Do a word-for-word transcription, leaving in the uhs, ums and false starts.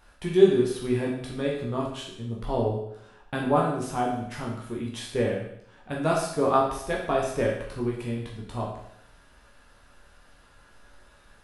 To do this, we had to make a notch in the pole and one in the side of the trunk for each stair, and thus go up step by step till we came to the top.